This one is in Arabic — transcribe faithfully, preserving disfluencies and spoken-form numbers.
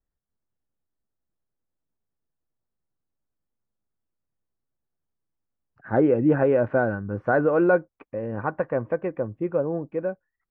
حقيقة، دي حقيقة فعلا. بس عايز اقول لك، آه، حتى كان فاكر كان في قانون كده